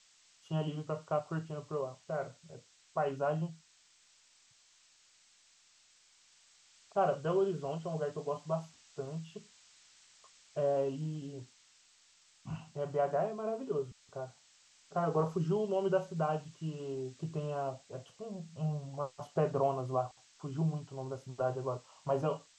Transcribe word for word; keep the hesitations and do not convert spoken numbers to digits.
tinha livre pra ficar curtindo por lá. Cara, é paisagem. Cara, Belo Horizonte é um lugar que eu gosto bastante. É, e é, B H é maravilhoso, cara. Cara, agora fugiu o nome da cidade que, que tem a, é tipo um- um- umas pedronas lá. Fugiu muito o nome da cidade agora. Mas é,